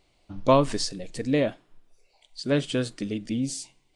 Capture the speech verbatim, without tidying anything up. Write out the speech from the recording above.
above the selected layer. So let's just delete these